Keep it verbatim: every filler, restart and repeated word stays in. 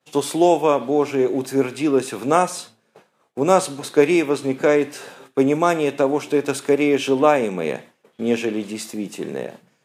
что Слово Божие утвердилось в нас, у нас скорее возникает понимание того, что это скорее желаемое, нежели действительное.